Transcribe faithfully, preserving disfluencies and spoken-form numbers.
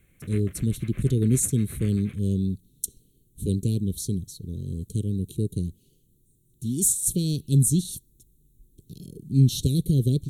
äh, zum Beispiel die Protagonistin von, ähm, von Garden of Sinners oder äh, Kara no Kyoka, die ist zwar an sich ein starker weiblicher